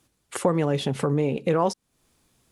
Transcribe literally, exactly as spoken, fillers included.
formulation for me. It also